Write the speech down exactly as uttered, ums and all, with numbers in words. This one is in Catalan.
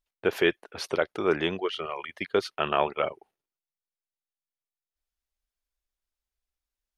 De fet, es tracta de llengües analítiques en alt grau.